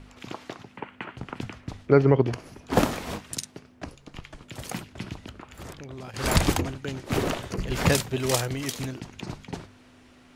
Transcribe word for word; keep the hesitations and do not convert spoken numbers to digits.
لازم اخده. والله العظيم البنك الكذب الوهمي ابن ال...